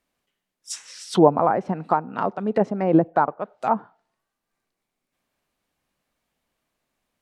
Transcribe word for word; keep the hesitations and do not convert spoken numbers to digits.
suomalaisen kannalta? Mitä se meille tarkoittaa?